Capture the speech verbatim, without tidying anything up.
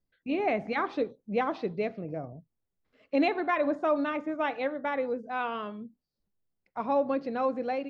Yes, y'all should y'all should definitely go. And everybody was so nice. It's like everybody was um a whole bunch of nosy ladies.